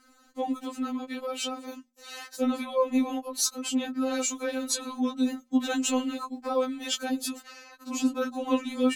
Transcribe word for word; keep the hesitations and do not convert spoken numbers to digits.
Punktów na mapie Warszawy stanowiło miłą odskocznię dla szukających wody, udręczonych upałem mieszkańców, którzy z braku możliwości